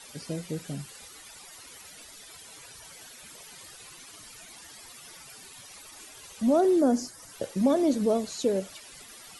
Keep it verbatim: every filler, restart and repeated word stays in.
Pacifica. One must one is well served.